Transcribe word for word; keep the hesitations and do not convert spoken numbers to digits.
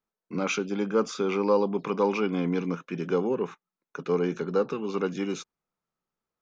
Наша делегация желала бы продолжения мирных переговоров, которые когда-то возродили